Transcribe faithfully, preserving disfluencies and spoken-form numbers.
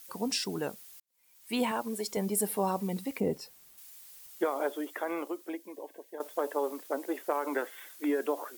Grundschule. Wie haben sich denn diese Vorhaben entwickelt? Ja, also ich kann rückblickend auf das Jahr zwanzig zwanzig sagen, dass wir doch